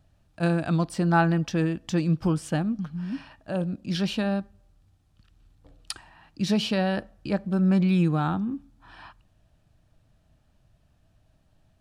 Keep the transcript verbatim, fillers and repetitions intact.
emocjonalnym czy, czy impulsem mhm. i że się i że się jakby myliłam.